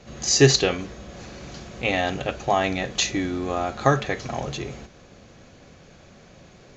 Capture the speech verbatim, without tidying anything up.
system and applying it to uh, car technology.